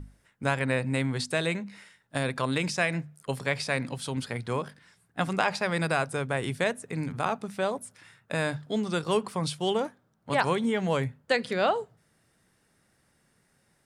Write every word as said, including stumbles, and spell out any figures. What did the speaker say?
Daarin uh, nemen we stelling. Uh, dat kan links zijn of rechts zijn of soms rechtdoor. En vandaag zijn we inderdaad uh, bij Yvette in Wapenveld. Uh, onder de rook van Zwolle. Wat ja. woon je hier mooi. Dankjewel.